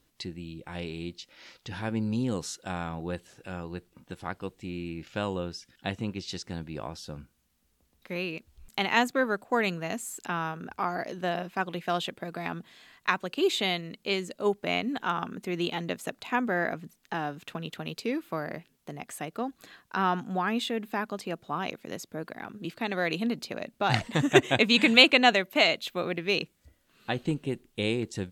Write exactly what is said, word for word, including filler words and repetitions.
to the I H, to having meals uh, with uh, with the faculty fellows. I think it's just going to be awesome. Great. And as we're recording this, um, our the Faculty Fellowship Program application is open um, through the end of September of, of twenty twenty-two for the next cycle. Um, why should faculty apply for this program? You've kind of already hinted to it, but if you can make another pitch, what would it be? I think it a it's a